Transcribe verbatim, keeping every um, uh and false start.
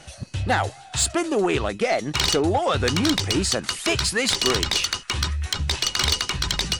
Now, spin the wheel again to lower the new piece and fix this bridge.